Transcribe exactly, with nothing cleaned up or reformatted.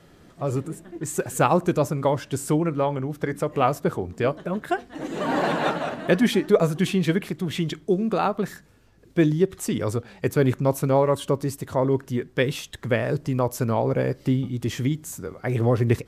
Also das ist selten, dass ein Gast so einen langen Auftrittsapplaus bekommt. Ja? Danke. Ja, du, du, also du scheinst wirklich, du scheinst unglaublich beliebt zu sein. Also jetzt, wenn ich die Nationalratsstatistik anschaue, die bestgewählte Nationalrätin in der Schweiz, eigentlich wahrscheinlich